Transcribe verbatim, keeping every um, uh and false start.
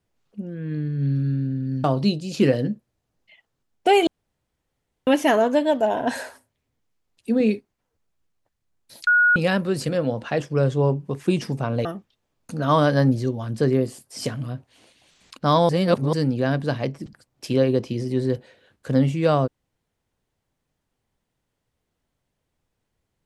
嗯，扫地机器人，对，怎么想到这个的？因为你刚才不是前面我排除了说不非厨房类，啊，然后呢，那你就往这些想啊。然后之前有很多是你刚才不是还提提了一个提示，就是可能需要